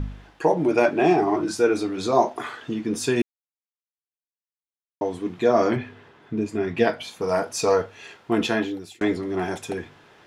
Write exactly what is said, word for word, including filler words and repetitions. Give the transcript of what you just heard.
Problem with that now is that as a result, you can see would go, and there's no gaps for that, so when changing the strings I'm going to have to